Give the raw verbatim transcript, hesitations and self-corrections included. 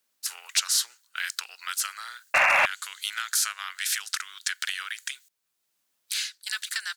svojho času a je to obmedzené, nejako inak sa vám vyfiltrujú tie priority? Mne napríklad